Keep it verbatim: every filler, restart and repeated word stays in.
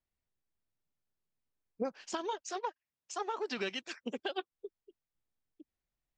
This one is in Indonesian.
Nah, sama, sama, sama aku juga gitu.